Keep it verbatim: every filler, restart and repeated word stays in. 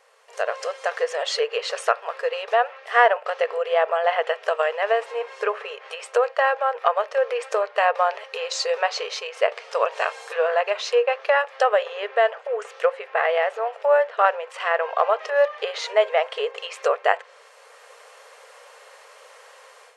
taratott a közönség és a szakma körében. Három kategóriában lehetett tavaly nevezni: profi dísztortában, amatőr dísztortában és mesés ízek torta különlegességekkel. Tavalyi évben húsz profi pályázónk volt, harminchárom amatőr és negyvenkét íztortát